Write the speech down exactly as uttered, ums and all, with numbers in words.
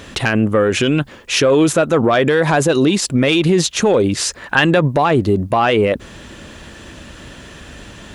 ten version shows that the writer has at least made his choice and abided by it.